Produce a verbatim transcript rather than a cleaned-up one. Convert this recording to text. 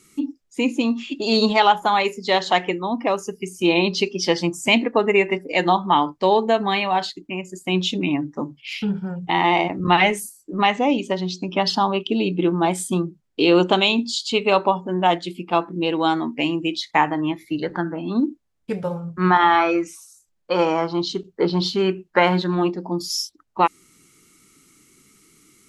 Sim, sim. E em relação a isso de achar que nunca é o suficiente, que a gente sempre poderia ter, é normal. Toda mãe eu acho que tem esse sentimento. Uhum. É, mas, mas é isso, a gente tem que achar um equilíbrio. Mas sim, eu também tive a oportunidade de ficar o primeiro ano bem dedicada à minha filha também, Que bom. mas é, a gente, a gente perde muito com, os- com